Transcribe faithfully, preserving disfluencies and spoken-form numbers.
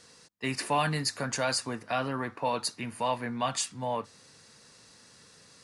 These findings contrast with other reports involving much more.